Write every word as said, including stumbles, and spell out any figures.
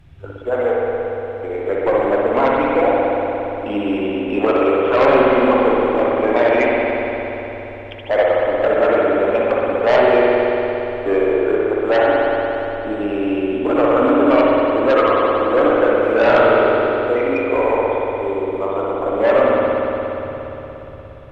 De acuerdo a la temática, y, y bueno, el sábado hicimos el primer plenario para presentar varios elementos generales de, de este plan, y bueno, realmente nos, primero nos sorprendió la cantidad de técnicos que nos acompañaron